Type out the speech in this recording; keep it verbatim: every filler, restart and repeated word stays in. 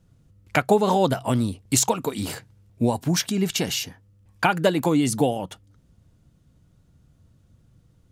Какого рода они и сколько их? У опушки или в чаще? Как далеко есть город?